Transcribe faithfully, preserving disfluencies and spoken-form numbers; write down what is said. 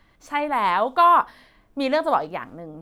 ใช่แล้วก็มีเรื่องจะบอกอีกอย่างนึง